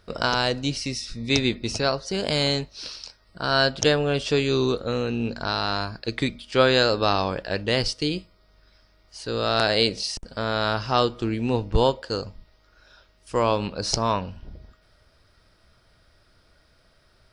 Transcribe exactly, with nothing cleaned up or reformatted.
Uh, this is V V Pixel Official, and uh, today I'm going to show you an, uh, a quick tutorial about Audacity. So uh, it's uh, how to remove vocal from a song.